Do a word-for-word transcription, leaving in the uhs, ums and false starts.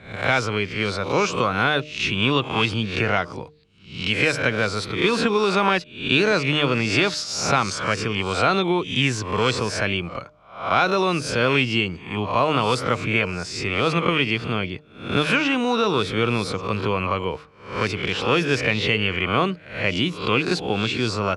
наказывает ее за то, что она чинила козни Гераклу. Гефест тогда заступился было за мать, и разгневанный Зевс сам схватил его за ногу и сбросил с Олимпа. Падал он целый день и упал на остров Лемнос, серьезно повредив ноги. Но все же ему удалось вернуться в пантеон богов, хоть и пришлось до скончания времен ходить только с помощью золота.